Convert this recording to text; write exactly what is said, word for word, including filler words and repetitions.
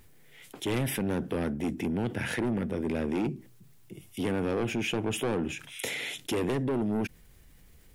και έφερναν το αντίτιμο, τα χρήματα δηλαδή, για να τα δώσουν στους Αποστόλους, και δεν τολμούσαν